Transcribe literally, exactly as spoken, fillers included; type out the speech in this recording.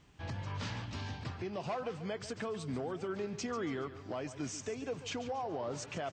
In the heart of Mexico's northern interior lies the state of Chihuahua's capital.